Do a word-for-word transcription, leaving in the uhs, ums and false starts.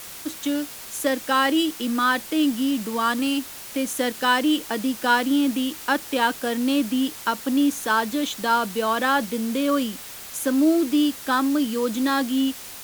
च सरकारी इमारतें गी डुआने ते सरकारी अधिकारियें दी हत्या करने दी अपनी साजश दा ब्यौरा दिंदे होई समूह दी कम्म योजना गी